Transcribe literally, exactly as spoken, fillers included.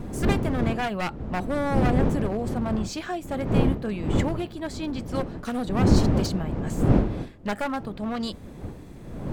すべての願いは魔法を操る王様に支配されているという衝撃の真実を彼女は知ってしまいます。仲間と共に